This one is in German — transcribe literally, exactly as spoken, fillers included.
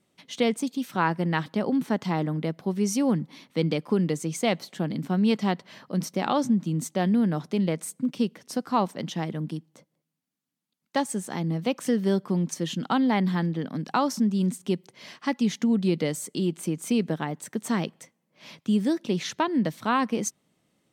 Stellt sich die Frage nach der Umverteilung der Provision, wenn der Kunde sich selbst schon informiert hat und der Außendienstler nur noch den letzten Kick zur Kaufentscheidung gibt. Dass es eine Wechselwirkung zwischen Onlinehandel und Außendienst gibt, hat die Studie des E C C bereits gezeigt. Die wirklich spannende Frage ist,